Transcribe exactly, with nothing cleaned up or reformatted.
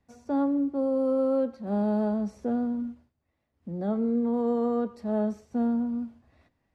Sambuddhassa, Namo Tassa,